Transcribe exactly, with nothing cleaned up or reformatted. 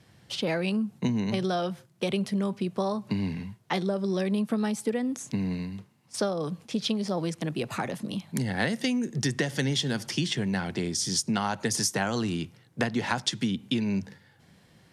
sharing. Mm-hmm. I love getting to know people. Mm-hmm. I love learning from my students. Mm-hmm. So teaching is always going to be a part of me. Yeah, I think the definition of teacher nowadays is not necessarily that you have to be in